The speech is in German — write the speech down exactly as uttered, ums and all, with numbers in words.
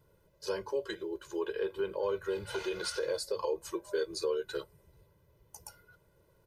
Sein Co-Pilot wurde Edwin Aldrin, für den es der erste Raumflug werden sollte.